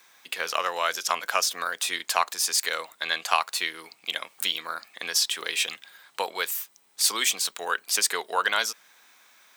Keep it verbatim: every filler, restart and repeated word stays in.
because otherwise it's on the customer to talk to Cisco and then talk to, you know, VMware in this situation. But with solution support, Cisco organizes